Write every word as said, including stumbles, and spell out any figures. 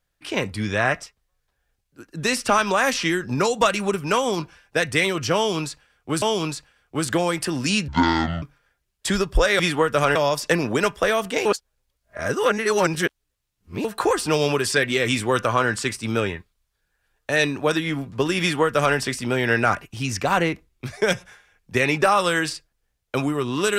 You can't do that. This time last year, nobody would have known that Daniel Jones was Jones was going to lead them to the playoffs. He's worth one hundred playoffs and win a playoff game. Of course, no one would have said, yeah, he's worth one hundred sixty million dollars. And whether you believe he's worth one hundred sixty million dollars or not, he's got it. Danny Dollars. And we were literally